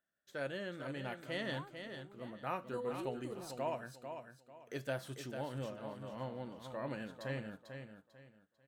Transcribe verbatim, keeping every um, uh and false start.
that in. I mean, I can, because I'm a doctor, but it's gonna leave a scar. If that's what you want. You're like, oh no, I don't want no scar. I'm an entertainer.